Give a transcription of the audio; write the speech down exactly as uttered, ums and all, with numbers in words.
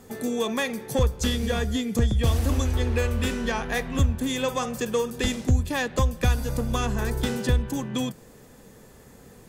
กูอะแม่งโคตรจริงอย่ายิงพยองถ้ามึงยังเดินดินอย่าแอครุ่นพี่ระวังจะโดนตีนกูแค่ต้องการจะทำมาหากินเชิญพูดดู